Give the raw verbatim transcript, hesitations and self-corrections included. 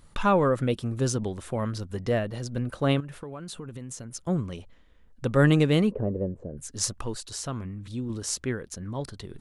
power of making visible the forms of the dead has been claimed for one sort of incense only. The burning of any kind of incense is supposed to summon viewless spirits in multitudes.